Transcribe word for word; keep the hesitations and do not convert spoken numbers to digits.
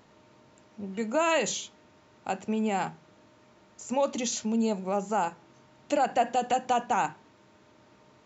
Убегаешь от меня, смотришь мне в глаза, тра-та-та-та-та-та.